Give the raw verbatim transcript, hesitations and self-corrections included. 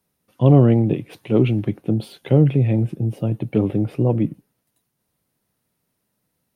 Honoring the explosion victims currently hangs inside the building's lobby.